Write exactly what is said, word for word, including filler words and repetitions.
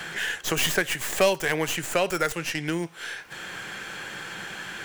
So she said she felt it, and when she felt it, that's when she knew